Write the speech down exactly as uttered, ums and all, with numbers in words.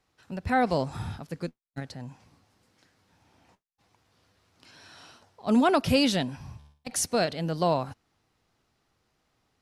On the parable of the Good Samaritan. On one occasion, an expert in the law